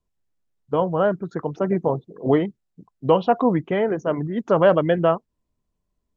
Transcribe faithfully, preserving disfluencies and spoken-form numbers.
Donc, voilà un peu, c'est comme ça qu'ils fonctionnent. Oui. Donc, chaque week-end, le samedi, ils travaillent à Bamenda.